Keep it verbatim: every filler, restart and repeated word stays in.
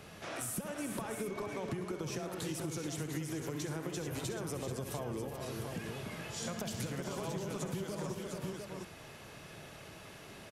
Zanim Bajdur kopnął piłkę do siatki, słyszeliśmy gwizdek Wojciecha, chociaż nie widziałem za bardzo faulu. Ja też mi się wydawało, że to piłka...